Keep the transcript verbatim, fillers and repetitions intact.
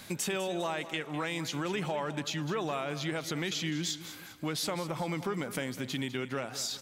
until like it rains really hard that you realize you have some issues with some of the home improvement things that you need to address.